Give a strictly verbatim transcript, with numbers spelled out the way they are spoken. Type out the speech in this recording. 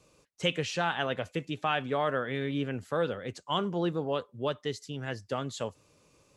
take a shot at like a fifty-five yarder or even further. It's unbelievable what, what this team has done so far.